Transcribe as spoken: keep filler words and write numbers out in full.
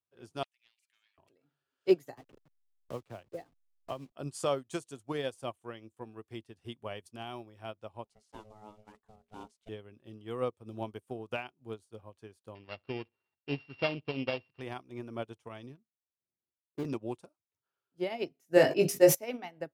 There's nothing else going on. Exactly. Okay. Yeah. Um, and so just as we're suffering from repeated heat waves now, and we had the hottest summer on record last year in, in Europe, and the one before that was the hottest on record, is the same thing basically happening in the Mediterranean, in the water? Yeah, it's the it's the same, and the